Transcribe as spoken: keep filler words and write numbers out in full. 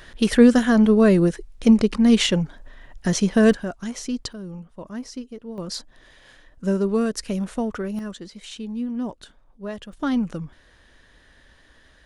He threw the hand away with indignation as he heard her icy tone, for icy it was, though the words came faltering out as if she knew not where to find them.